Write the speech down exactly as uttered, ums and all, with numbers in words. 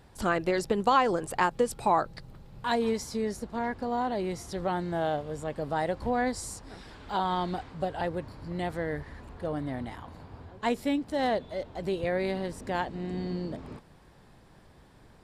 Time there's been violence at this park. I used to use the park a lot. I used to run the, it was like a Vita course, um, but I would never go in there now. I think that the area has gotten